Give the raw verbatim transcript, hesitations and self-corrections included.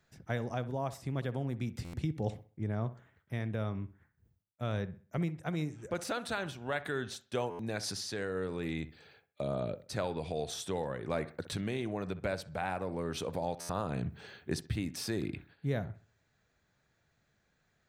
I, I've lost too much. I've only beat two people, you know? And, um, uh, I mean, I mean, but sometimes records don't necessarily uh, tell the whole story. Like, to me, one of the best battlers of all time is Pete C. Yeah.